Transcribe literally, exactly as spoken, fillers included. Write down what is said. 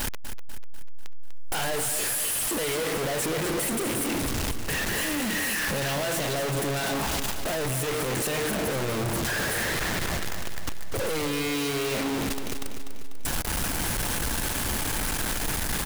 Ah, sí, gracias. Bueno, vamos a hacer la última de consejo. Eh,